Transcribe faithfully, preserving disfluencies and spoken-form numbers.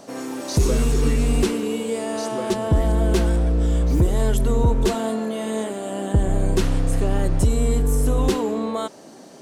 Между планет сходить с ума.